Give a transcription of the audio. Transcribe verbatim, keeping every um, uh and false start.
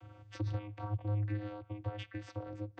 Zu seinen Partnern gehörten beispielsweise